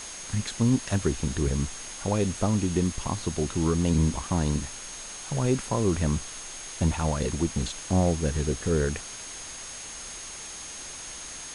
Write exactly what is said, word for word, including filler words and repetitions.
I explained everything to him, how I had found it impossible to remain behind, how I had followed him, and how I had witnessed all that had occurred.